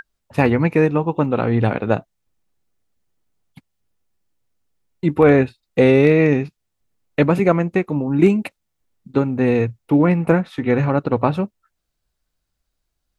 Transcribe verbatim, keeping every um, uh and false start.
O sea, yo me quedé loco cuando la vi, la verdad. Y pues es, es básicamente como un link donde tú entras, si quieres ahora te lo paso,